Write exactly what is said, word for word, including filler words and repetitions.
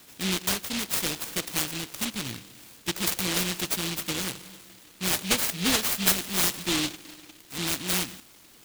and the ultimate source for cosmic company, because time is the change there. Now, this this might not be, might not